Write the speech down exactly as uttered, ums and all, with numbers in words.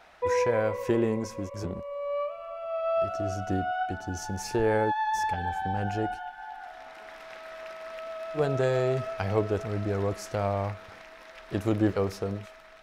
To share feelings with them. It is deep, it is sincere, it's kind of magic. One day, I hope that I will be a rock star. It would be awesome.